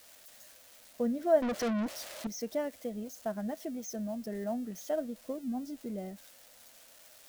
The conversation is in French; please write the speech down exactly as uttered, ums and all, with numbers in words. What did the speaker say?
Au niveau anatomique, il se caractérise par un affaiblissement de l'angle cervico-mandibulaire.